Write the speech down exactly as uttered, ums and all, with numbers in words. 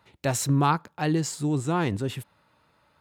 Das mag alles so sein. Solche